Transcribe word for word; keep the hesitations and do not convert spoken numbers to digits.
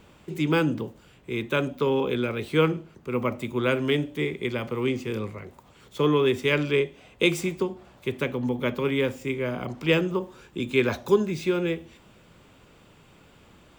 estimando eh, tanto en la región, pero particularmente en la provincia del Ranco. Solo desearle éxito, que esta convocatoria siga ampliando y que las condiciones